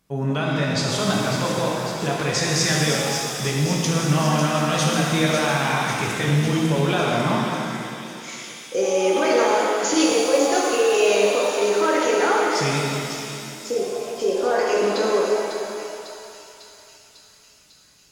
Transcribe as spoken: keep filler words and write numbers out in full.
abundante en esa zona, tampoco la presencia de, de muchos, no, no, no es una tierra que esté muy poblada, ¿no? Eh, bueno, sí, te cuento que Jorge, ¿no? Sí. Sí, sí, Jorge, mucho gusto.